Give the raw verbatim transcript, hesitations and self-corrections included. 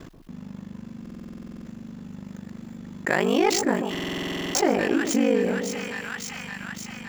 Конечно, хорошая идея.